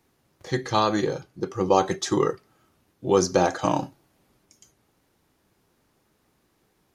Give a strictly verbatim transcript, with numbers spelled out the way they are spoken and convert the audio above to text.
Picabia the provocateur was back home.